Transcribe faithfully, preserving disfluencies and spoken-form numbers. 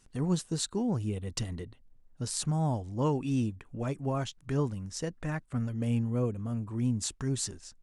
There was the school he had attended, a small, low-eaved, whitewashed building set back from the main road among green spruces.